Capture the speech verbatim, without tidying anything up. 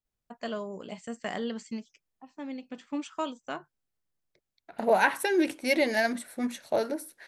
حتى لو الإحساس أقل، بس إنك أحسن من إنك ما تشوفهمش خالص، صح؟ هو احسن بكتير ان انا ما اشوفهمش خالص،